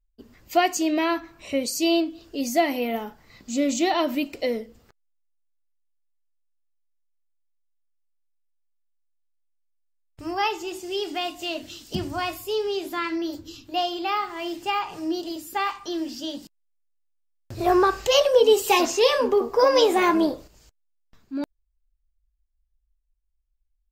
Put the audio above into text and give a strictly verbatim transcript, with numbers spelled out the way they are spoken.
Fatima, Hussein et Zahira. Je joue avec eux. Moi, je suis Bethel et voici mes amis, Leila, Rita, Melissa et Mjid. Je m'appelle Melissa, j'aime beaucoup mes amis.